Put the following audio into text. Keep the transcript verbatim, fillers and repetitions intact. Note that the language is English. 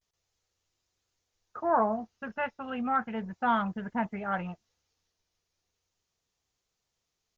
Coral successfully marketed the song to the country audience.